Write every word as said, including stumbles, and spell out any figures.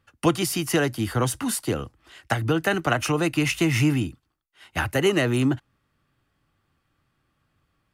po tisíciletích rozpustil, tak byl ten pračlověk ještě živý. Já tedy nevím,